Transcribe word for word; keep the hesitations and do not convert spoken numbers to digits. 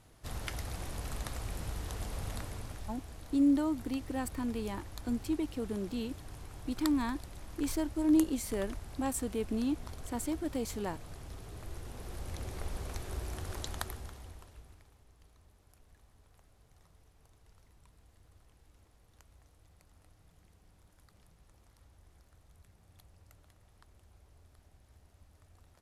Indo Greek राजथान्दैया ओंथि बेखेवदों दि बिथाङा इसोरफोरनि इसोर वासुदेवनि सासे फोथायसुला।